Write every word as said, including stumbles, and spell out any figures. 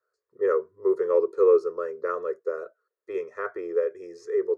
you know, moving all the pillows and laying down like that, being happy that he's able